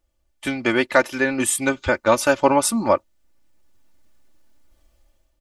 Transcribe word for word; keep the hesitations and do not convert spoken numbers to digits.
Tüm bebek katillerinin üstünde Fe- Galatasaray forması mı var?